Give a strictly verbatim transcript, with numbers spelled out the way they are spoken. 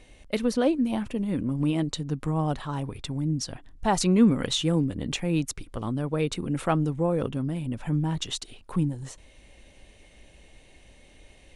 It was late in the afternoon when we entered the broad highway to Windsor, passing numerous yeomen and tradespeople on their way to and from the royal domain of Her Majesty, Queen Elizabeth.